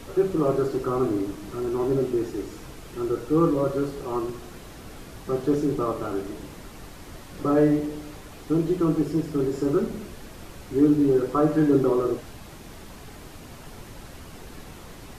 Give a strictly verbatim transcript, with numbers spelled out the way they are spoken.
fifth largest economy on a nominal basis and the third largest on purchasing power parity. By twenty twenty-six twenty-seven, we will be a five trillion dollars